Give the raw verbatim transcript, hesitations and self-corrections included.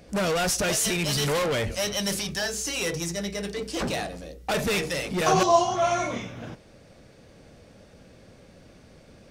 No, last I seen he was in Norway. And, and if he does see it, he's going to get a big kick out of it. I think. I think. Yeah. How old are we?